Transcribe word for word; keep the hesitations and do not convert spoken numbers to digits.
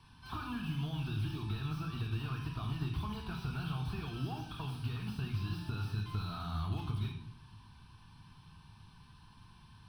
Connu du monde des videogames, il a d'ailleurs été parmi les premiers personnages à entrer au Walk of Game, ça existe, c'est un Walk of Game